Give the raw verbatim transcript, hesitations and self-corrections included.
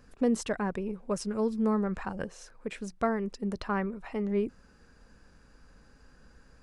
Westminster Abbey was an old Norman palace which was burnt in the time of Henry